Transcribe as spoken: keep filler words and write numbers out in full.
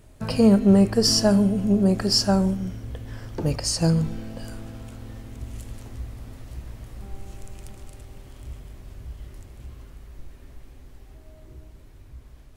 Can't make a sound, make a sound, make a sound.